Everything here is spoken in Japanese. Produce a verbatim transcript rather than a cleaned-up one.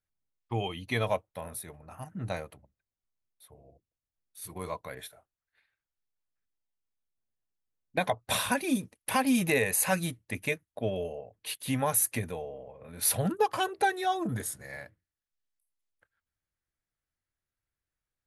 そう、行けなかったんですよ。もうなんだよと思って。そう。すごいがっかりでした。なんかパリ、パリで詐欺って結構聞きますけど、そんな簡単に会うんですね。